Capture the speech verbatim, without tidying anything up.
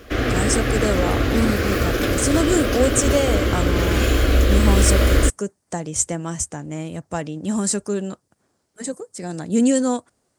外食では、うん、多かったです。その分、お家で、あの、日本食作ったりしてましたね。やっぱり日本食の、日本食違うな。輸入の